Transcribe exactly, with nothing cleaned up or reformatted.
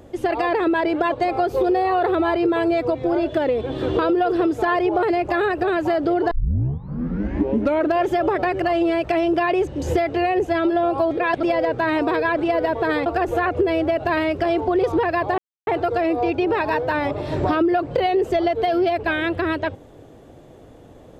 सरकार हमारी बातें को सुने और हमारी मांगे को पूरी करे। हम लोग हम सारी बहनें कहां कहां से दूर दौड़ दौड़ से भटक रही हैं। कहीं गाड़ी से ट्रेन से हम लोगों को उतार दिया जाता है, भगा दिया जाता है, उनका साथ नहीं देता है। कहीं पुलिस भगाता है तो कहीं टीटी भगाता है। हम लोग ट्रेन से लेते हुए कहां कहां तक